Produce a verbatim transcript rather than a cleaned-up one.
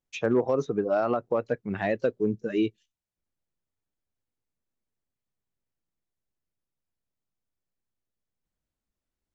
مش حلو خالص، وبيضيع لك وقتك من حياتك وانت ايه.